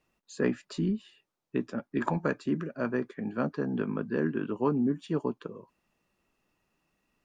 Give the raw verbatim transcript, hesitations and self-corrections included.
Safety est, un, est compatible avec une vingtaine de modèles de drones multirotors.